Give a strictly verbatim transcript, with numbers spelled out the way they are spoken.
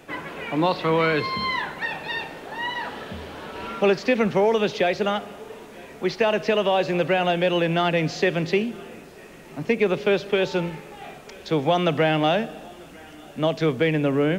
I'm lost for words. Well, it's different for all of us, Jason. I, we started televising the Brownlow Medal in nineteen seventy. I think you're the first person to have won the Brownlow, not to have been in the room.